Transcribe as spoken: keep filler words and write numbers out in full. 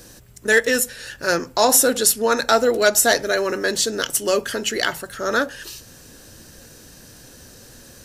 There is um, also just one other website that I want to mention. That's Low Country Africana.